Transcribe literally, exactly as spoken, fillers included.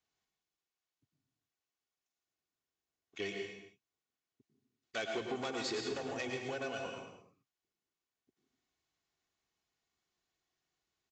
Ok. La cuerpo humano, y si es de una mujer bien buena, mejor.